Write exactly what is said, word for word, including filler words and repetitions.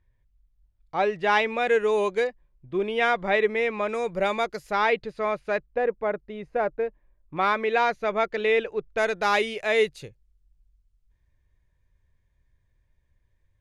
Alzheimer रोग दुनिया भरिमे मनोभ्रमक साठि सँ सत्तरि प्रतिशत मामिलासभक लेल उत्तरदायी अछि।